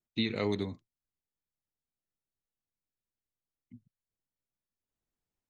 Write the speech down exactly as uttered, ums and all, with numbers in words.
كتير قوي دول.